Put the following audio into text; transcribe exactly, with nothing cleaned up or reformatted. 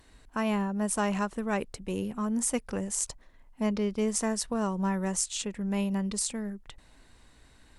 I am, as I have the right to be, on the sick list, and it is as well my rest should remain undisturbed.